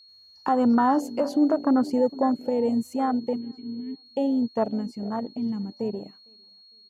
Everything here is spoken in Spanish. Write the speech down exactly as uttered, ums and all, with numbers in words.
Además, es un reconocido conferenciante nacional e internacional en la materia.